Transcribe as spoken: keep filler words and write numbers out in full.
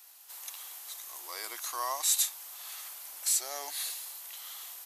Just going to lay it across, like so.